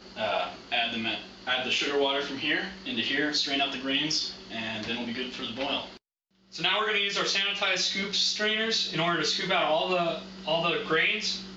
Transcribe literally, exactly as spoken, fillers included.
uh, add them at, add the sugar water from here into here, strain out the grains, and then we'll be good for the boil. So now we're going to use our sanitized scoop strainers in order to scoop out all the all the grains.